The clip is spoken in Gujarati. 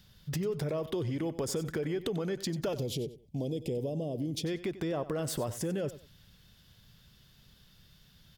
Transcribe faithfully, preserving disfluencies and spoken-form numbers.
દિયો ધરાવતો હીરો પસંદ કરીએ તો મને ચિંતા થશે. મને કહેવામાં આવ્યું છે કે તે આપણા સ્વાસ્થ્યને